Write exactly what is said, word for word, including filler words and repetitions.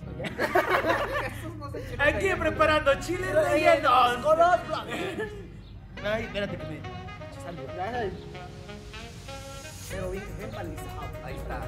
Aquí preparando chiles rellenos con los blancos. Ay, espérate que me... Salud. Pero bien empalizado. Ahí está.